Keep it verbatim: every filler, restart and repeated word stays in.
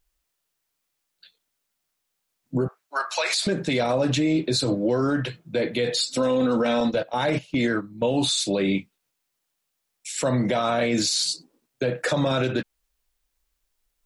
Re- replacement theology is a word that gets thrown around that I hear mostly from guys that come out of the